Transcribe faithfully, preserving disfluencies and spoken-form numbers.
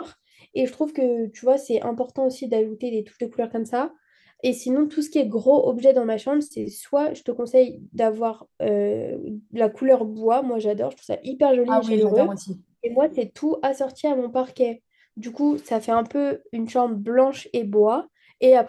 Et je trouve que, tu vois, c'est important aussi d'ajouter des touches de couleur comme ça. Et sinon, tout ce qui est gros objet dans ma chambre, c'est soit je te conseille d'avoir euh, la couleur bois. Moi, j'adore, je trouve ça hyper joli Ah et oui, j'adore chaleureux. aussi. Et moi, c'est tout assorti à mon parquet. Du coup, ça fait un peu une chambre blanche et bois. Et